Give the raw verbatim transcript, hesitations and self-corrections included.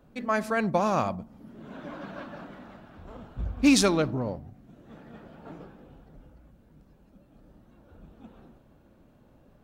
Meet my friend Bob. He's a liberal.